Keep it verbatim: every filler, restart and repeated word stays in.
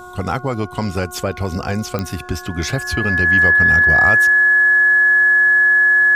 Conagua gekommen. Seit zweitausendeinundzwanzig bist du Geschäftsführerin der Viva Conagua Arts.